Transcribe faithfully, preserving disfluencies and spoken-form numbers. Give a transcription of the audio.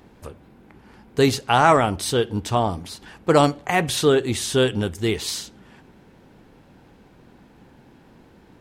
But these are uncertain times. But I'm absolutely certain of this.